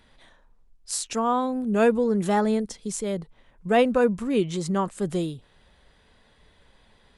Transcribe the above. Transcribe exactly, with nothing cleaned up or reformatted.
"Strong, noble and valiant," he said, "Rainbow Bridge is not for thee."